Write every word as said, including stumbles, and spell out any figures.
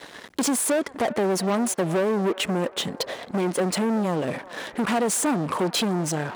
It is said that there was once a very rich merchant named Antoniello, who had a son called Cienzo.